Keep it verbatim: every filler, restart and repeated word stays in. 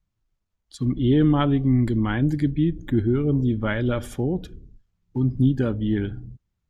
Zum ehemaligen Gemeindegebiet gehören die Weiler Voth und Niederwil.